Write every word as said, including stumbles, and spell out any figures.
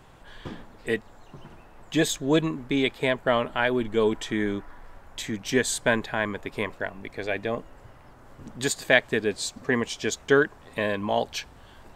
It just wouldn't be a campground I would go to to just spend time at the campground, because I don't, just the fact that it's pretty much just dirt and mulch,